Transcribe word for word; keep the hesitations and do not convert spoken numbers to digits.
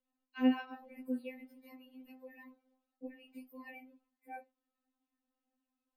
Hala aurreko hilabeteetan egindako lan politikoaren